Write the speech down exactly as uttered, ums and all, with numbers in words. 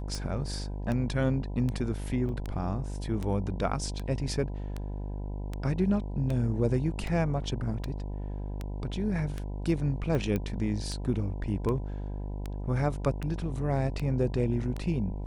Fox house and turned into the field path to avoid the dust, Etty said, "I do not know whether you care much about it, but you have given pleasure to these good old people, who have but little variety in their daily routine.